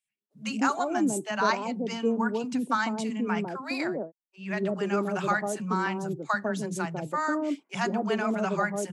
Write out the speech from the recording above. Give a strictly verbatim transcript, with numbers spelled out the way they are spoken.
the, the elements, elements that, that I had been, been working to fine-tune in my, my career. career. You had to win over the hearts and minds of partners inside the firm. You had to win over the hearts and